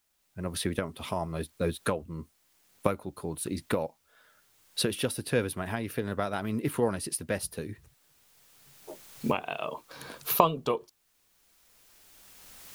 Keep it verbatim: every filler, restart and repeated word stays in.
and obviously we don't want to harm those those golden vocal cords that he's got. So it's just the two of us, mate. How are you feeling about that? I mean, if we're honest, it's the best two. Wow. Funk Doctor